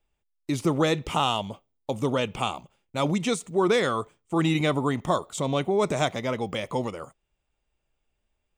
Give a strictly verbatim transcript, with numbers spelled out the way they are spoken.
is the red palm of the red palm. Now, we just were there for an Eating Evergreen Park, so I'm like, well, what the heck? I got to go back over there.